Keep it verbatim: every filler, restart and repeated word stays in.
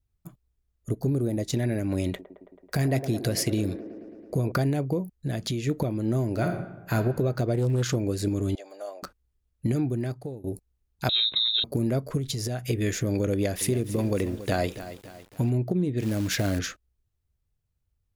rukumi rwenda kinaana na mwenda kandi akaitwa siriimu kwonka nabwo nakiijukwa munonga ahabw'okuba akaba ari omweshongozi murungi munonga. n'omu bunaku obu akunda kuhurikiza ebyeshongoro bya Philip Bongole Rutaahi. Omu nkumi ibiri na mushanju